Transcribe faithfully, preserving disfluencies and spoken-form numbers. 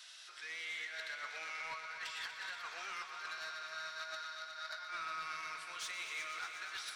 زينتهم وأشهد لهم على أنفسهم ألست